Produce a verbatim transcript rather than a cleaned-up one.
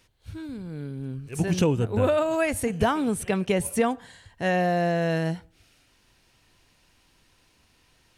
Hmm, Il y a beaucoup de choses là-dedans. Oui, oui, oui, c'est dense comme question. Euh...